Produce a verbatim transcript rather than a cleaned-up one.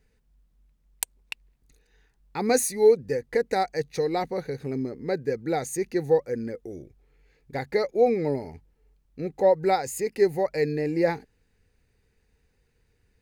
Ame siwo de keta etsɔ la ƒe xexlẽme mede blaasiekɛ-vɔ-ene o, gake woŋlɔ ŋkɔ blaasiekɛ-vɔ-enelia.